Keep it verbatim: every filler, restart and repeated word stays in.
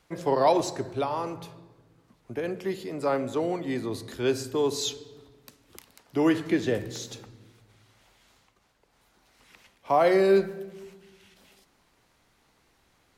vorausgeplant und endlich in seinem Sohn Jesus Christus durchgesetzt. Heil